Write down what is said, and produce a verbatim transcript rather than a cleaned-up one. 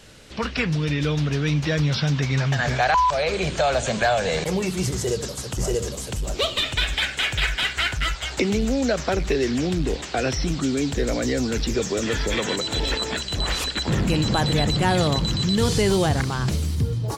¿Por qué muere el hombre veinte años antes que la mujer? Al carajo él y todos los empleados de él. Es muy difícil ser heterosexual. Ser heterosexual. En ninguna parte del mundo, a las cinco y veinte de la mañana, una chica puede andar sola por la calle. Que el patriarcado no te duerma.